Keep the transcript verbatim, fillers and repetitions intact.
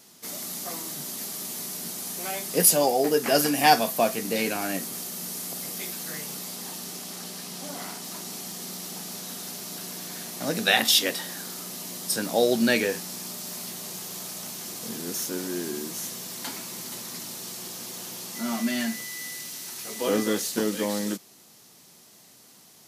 It's so old it doesn't have a fucking date on it. Now look at that shit. It's an old nigga. Yes, it is. Oh man. Those are still going to